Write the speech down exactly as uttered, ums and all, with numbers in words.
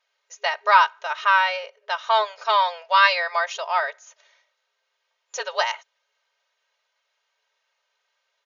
that brought the high, the Hong Kong wire martial arts to the West.